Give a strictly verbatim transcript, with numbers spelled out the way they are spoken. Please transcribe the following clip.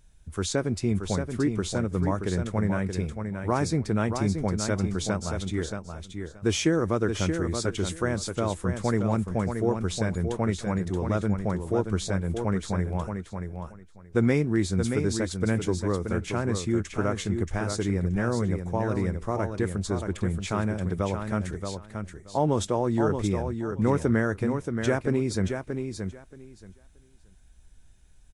for seventeen point three percent of the market in twenty nineteen, rising to nineteen point seven percent last year. The share of other countries such as France fell from twenty-one point four percent in twenty twenty to eleven point four percent in twenty twenty-one. The main reasons for this exponential growth are China's huge production capacity and the narrowing of quality and product differences between China and developed countries. Almost all European, North American, Japanese and